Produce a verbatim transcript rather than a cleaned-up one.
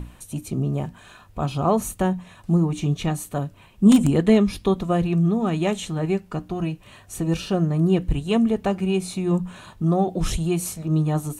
Простите меня, пожалуйста, мы очень часто не ведаем, что творим. Ну, а я человек, который совершенно не приемлет агрессию, но уж если меня